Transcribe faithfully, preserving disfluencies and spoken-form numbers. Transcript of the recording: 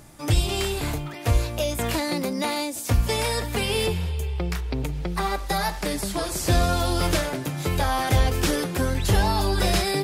Me, it's kinda nice to feel free. I thought this was so